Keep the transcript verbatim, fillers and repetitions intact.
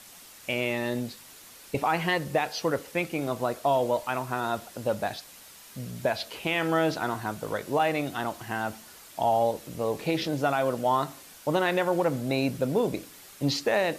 And if I had that sort of thinking of like, oh, well, I don't have the best best cameras, I don't have the right lighting, I don't have all the locations that I would want, well, then I never would have made the movie. Instead,